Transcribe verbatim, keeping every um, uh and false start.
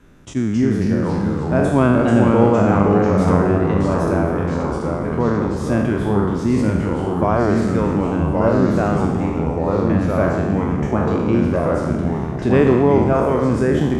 two years ago. That's when an Ebola outbreak started in West Africa. According to the Centers for Disease Control, the virus killed more than eleven thousand people and infected more than twenty-eight thousand. Today, the World Health Organization